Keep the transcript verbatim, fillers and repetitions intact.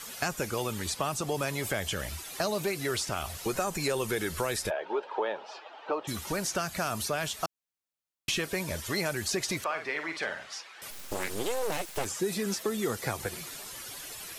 Ethical and responsible manufacturing. Elevate your style without the elevated price tag with Quince. Go to quince.com slash shipping and three hundred sixty-five day returns. When you make decisions for your company,